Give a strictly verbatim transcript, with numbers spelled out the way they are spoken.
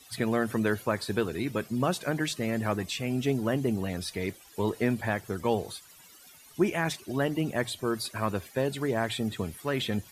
can learn from their flexibility, but must understand how the changing lending landscape will impact their goals. We asked lending experts how the Fed's reaction to inflation